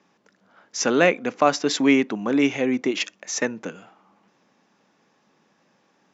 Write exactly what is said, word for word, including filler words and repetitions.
select the fastest way to Malay Heritage Centre.